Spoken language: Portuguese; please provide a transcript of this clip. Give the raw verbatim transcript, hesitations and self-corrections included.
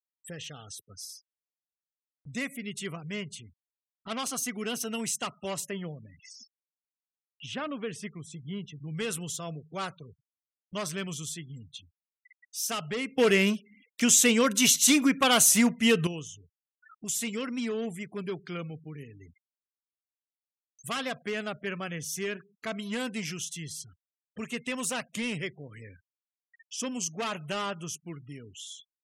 Fecha aspas. Definitivamente, a nossa segurança não está posta em homens. Já no versículo seguinte, no mesmo Salmo quatro, nós lemos o seguinte: sabei, porém, que o Senhor distingue para si o piedoso. O Senhor me ouve quando eu clamo por ele. Vale a pena permanecer caminhando em justiça, porque temos a quem recorrer. Somos guardados por Deus.